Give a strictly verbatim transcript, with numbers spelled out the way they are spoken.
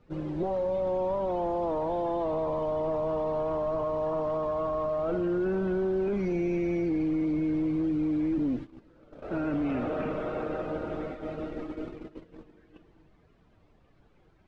ضالين آمين.